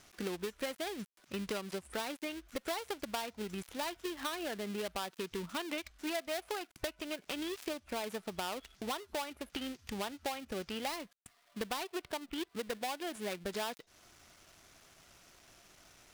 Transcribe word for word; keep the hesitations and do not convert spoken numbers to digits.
Global presence. In terms of pricing, the price of the bike will be slightly higher than the Apache two hundred. We are therefore expecting an initial price of about one point one five to one point three zero lakhs. The bike would compete with the models like Bajaj